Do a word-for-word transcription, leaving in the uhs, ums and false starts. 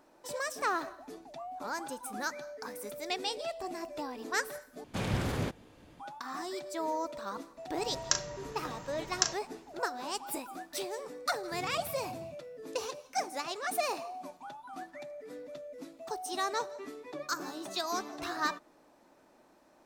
しました。本日のおすすめメニューとなっております。愛情たっぷりラブラブ萌えズッキュンオムライスでございます。こちらの愛情たっぷり